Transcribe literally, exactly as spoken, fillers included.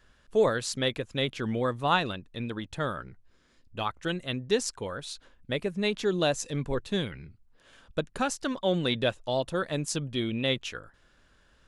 Force maketh nature more violent in the return. Doctrine and discourse maketh nature less importune. But custom only doth alter and subdue nature.